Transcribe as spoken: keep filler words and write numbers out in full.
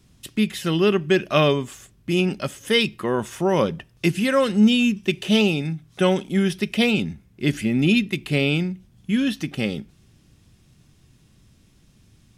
speaks a little bit of being a fake or a fraud. If you don't need the cane, don't use the cane. If you need the cane, use the cane.